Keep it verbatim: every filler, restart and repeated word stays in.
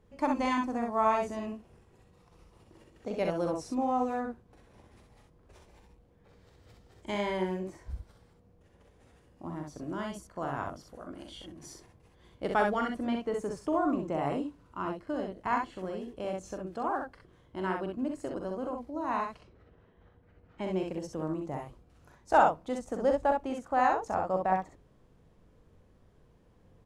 Come down to the horizon, they get a little smaller, and we'll have some nice clouds formations. If I wanted to make this a stormy day, I could actually add some dark, and I would mix it with a little black and make it a stormy day. So just to lift up these clouds, I'll go back to